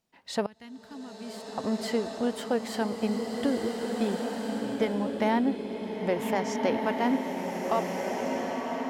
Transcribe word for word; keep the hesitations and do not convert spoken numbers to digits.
Så hvordan kommer visdommen til udtryk som en dyd i den moderne velfærdsstat? Hvordan op